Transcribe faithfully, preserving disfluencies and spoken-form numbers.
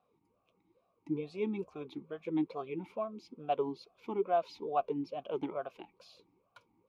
The museum includes regimental uniforms, medals, photographs, weapons, and other artifacts.